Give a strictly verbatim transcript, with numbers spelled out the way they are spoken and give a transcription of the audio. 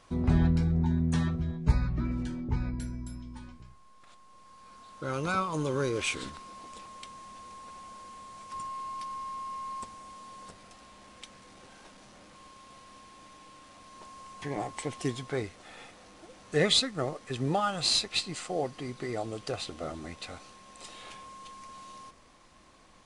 We are now on the reissue. Out fifty D B. The air signal is minus sixty-four D B on the decibel meter.